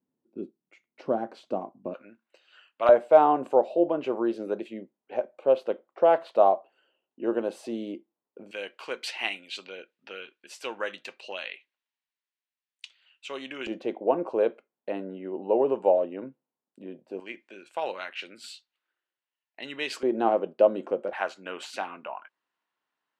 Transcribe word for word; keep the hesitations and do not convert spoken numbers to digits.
the track stop button. But I found for a whole bunch of reasons that if you press the track stop, you're going to see the clips hang, so the, the it's still ready to play. So what you do is you take one clip and you lower the volume, you delete the follow actions, and you basically now have a dummy clip that has no sound on it.